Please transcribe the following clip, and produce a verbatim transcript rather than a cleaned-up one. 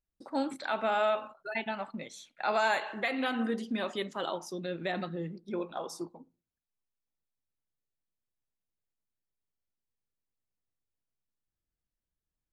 Zukunft, aber leider noch nicht. Aber wenn, dann würde ich mir auf jeden Fall auch so eine wärmere Region aussuchen.